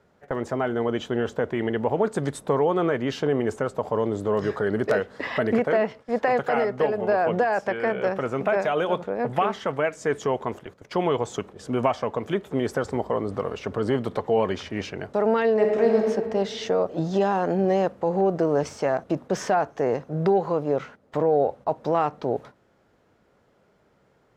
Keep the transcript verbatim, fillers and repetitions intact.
Національного медичного університету імені Богомольця відсторонена рішення Міністерства охорони здоров'я України. Вітаю, пані Катерино. Вітаю, пані Віталію. Да, да, така презентація, да, але от добре, ваша версія цього конфлікту. В чому його сутність? Вашого конфлікту з Міністерством охорони здоров'я, що призвів до такого рішення? Формальний привід – це те, що я не погодилася підписати договір про оплату